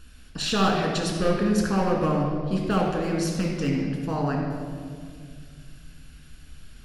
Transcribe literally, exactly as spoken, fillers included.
A shot had just broken his collarbone. He felt that he was fainting and falling.